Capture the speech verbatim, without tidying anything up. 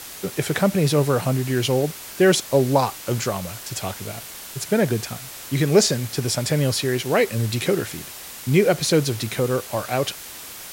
If a company is over one hundred years old, there's a lot of drama to talk about. It's been a good time. You can listen to the Centennial series right in the Decoder feed. New episodes of Decoder are out